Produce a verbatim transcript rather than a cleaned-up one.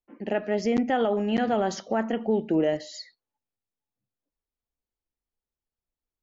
Representa la unió de les quatre cultures.